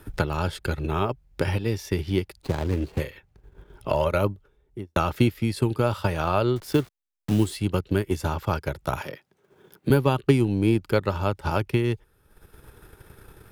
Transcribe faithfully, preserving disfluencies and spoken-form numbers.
तलाश करना पहले से ही एक चैलेंज है और अब इज़ाफ़ी फ़ीसों का ख़याल सिर्फ मुसीबत में इज़ाफ़ा करता है। मैं वाक़ई उम्मीद कर रहा था कि